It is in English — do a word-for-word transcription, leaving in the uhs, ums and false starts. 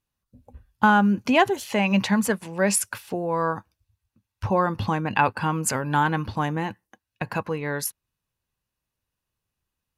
Um, the other thing, in terms of risk for poor employment outcomes or non-employment, a couple of years